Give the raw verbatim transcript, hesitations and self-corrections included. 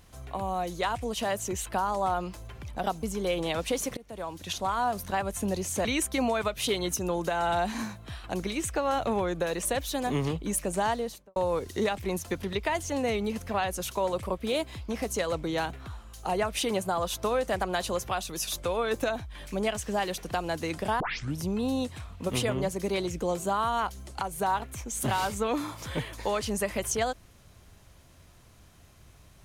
Я, получается, искала раб-безделение. Вообще секретарем пришла устраиваться на ресепшн. Английский мой вообще не тянул до английского, ой, до ресепшена. Угу. И сказали, что я, в принципе, привлекательная, и у них открывается школа крупье. Не хотела бы я. А я вообще не знала, что это. Я там начала спрашивать, что это. Мне рассказали, что там надо играть с людьми. Вообще угу. у меня загорелись глаза. Азарт сразу. Очень захотела.